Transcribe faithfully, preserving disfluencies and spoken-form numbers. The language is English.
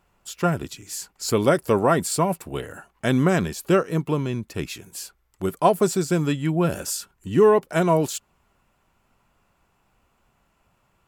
Strategies. Select the right software and manage their implementations. With offices in the U S, Europe, and Australia,